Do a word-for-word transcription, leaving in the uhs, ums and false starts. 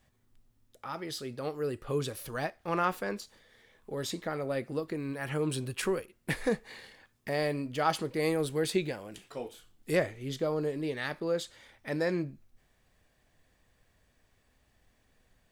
obviously don't really pose a threat on offense? Or is he kind of like looking at homes in Detroit? And Josh McDaniels, where's he going? Colts. Yeah, he's going to Indianapolis. And then